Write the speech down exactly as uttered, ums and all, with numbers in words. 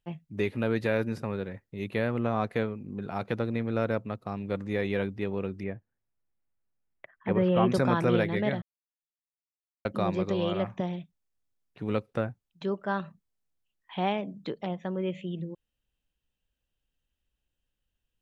देखना भी जायज़ नहीं समझ रहे, ये क्या है, मतलब आंखें मिल- आंखें तक नहीं मिला रहे, अपना काम कर दिया, ये रख दिया वो रख दिया। क्या हाँ, तो बस यही काम तो से काम मतलब ही है रह ना गया क्या? मेरा। क्या काम है मुझे तो यही तुम्हारा? लगता है। क्यों लगता है? जो काम है, जो ऐसा मुझे फील हुआ।